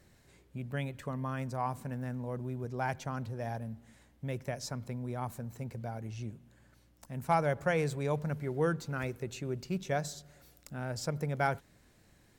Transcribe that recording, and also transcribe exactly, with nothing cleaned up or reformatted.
You'd bring it to our minds often, and then, Lord, we would latch onto that and make that something we often think about as you. And Father, I pray as we open up your word tonight that you would teach us uh, something about